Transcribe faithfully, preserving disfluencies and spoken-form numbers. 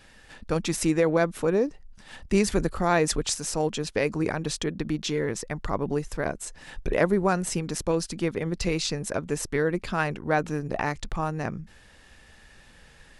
Don't you see they're web-footed? These were the cries which the soldiers vaguely understood to be jeers and probably threats, but every one seemed disposed to give invitations of this spirited kind rather than to act upon them.